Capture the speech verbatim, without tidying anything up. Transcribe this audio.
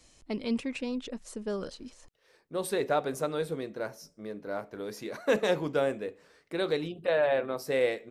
An interchange of civilities. No sé, estaba pensando eso mientras, mientras te lo decía, justamente. Creo que el Inter, no sé,